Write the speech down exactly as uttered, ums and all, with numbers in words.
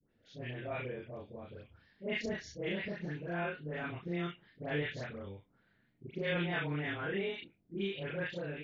en el barrio de Pau cuatro. Este es el eje central de la moción que ayer se aprobó. Izquierda Unida Comunidad de Madrid y el resto de